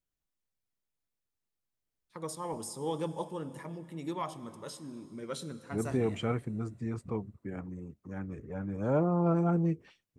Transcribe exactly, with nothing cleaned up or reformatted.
حاجه صعبه، بس هو جاب اطول امتحان ممكن يجيبه عشان ما تبقاش ال... ما يبقاش الامتحان يا ابني سهل أنا مش يعني. عارف الناس دي يا اسطى، يعني يعني يعني آه يعني